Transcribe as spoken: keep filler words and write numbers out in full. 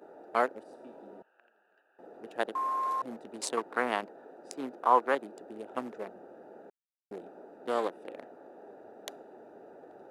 art of speaking, which had him to be so grand, seemed already to be a humdrum, dull affair.